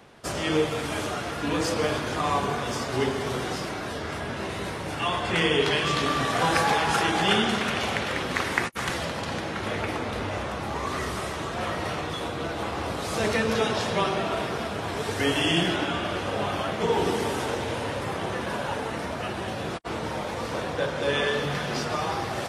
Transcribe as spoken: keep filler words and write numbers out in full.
Still, most when come is weakness. Okay, mention first one safety. Second touch run. Ready? Go. That day, start.